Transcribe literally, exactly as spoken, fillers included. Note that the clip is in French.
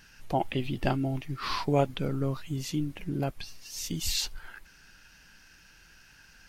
Ça dépend évidemment du choix de l'origine de l'abscisse.